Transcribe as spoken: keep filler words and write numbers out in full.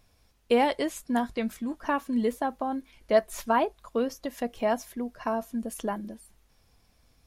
Er ist nach dem Flughafen Lissabon der zweitgrößte Verkehrsflughafen des Landes.